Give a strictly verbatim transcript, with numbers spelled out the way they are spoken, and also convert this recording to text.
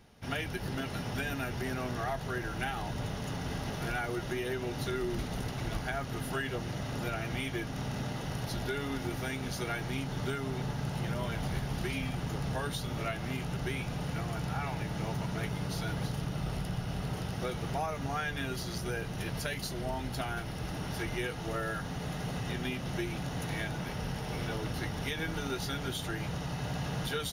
Made the commitment then I'd be an owner-operator now, and I would be able to, you know, have the freedom that I needed to do the things that I need to do, you know, and, and be the person that I need to be, you know, and I don't even know if I'm making sense. But the bottom line is, is that it takes a long time to get where you need to be, and, you know, to get into this industry, just